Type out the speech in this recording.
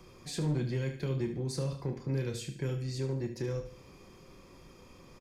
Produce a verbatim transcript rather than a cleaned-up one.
La fonction de directeur des Beaux-Arts comprenait la supervision des théâtres.